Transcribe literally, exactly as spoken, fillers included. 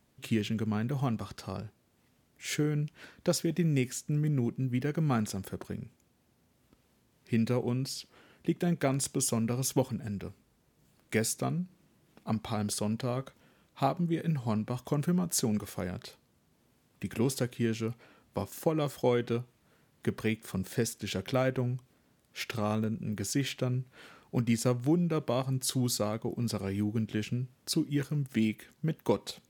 Kirchengemeinde Hornbachtal. Schön, dass wir die nächsten Minuten wieder gemeinsam verbringen. Hinter uns liegt ein ganz besonderes Wochenende. Gestern, am Palmsonntag, haben wir in Hornbach Konfirmation gefeiert. Die Klosterkirche war voller Freude, geprägt von festlicher Kleidung, strahlenden Gesichtern und dieser wunderbaren Zusage unserer Jugendlichen zu ihrem Weg mit Gott.